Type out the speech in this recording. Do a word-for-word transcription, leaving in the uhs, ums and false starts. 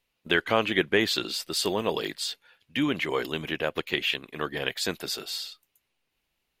Their conjugate bases, the selenolates, do enjoy limited application in organic synthesis.